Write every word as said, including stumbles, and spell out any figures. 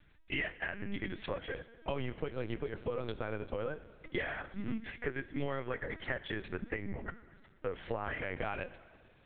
Yeah, and then you can just flush it. Oh, you put like you put your foot on the side of the toilet? Yeah, because mm-hmm. it's more of like it catches the thing, the fly. Okay, got it.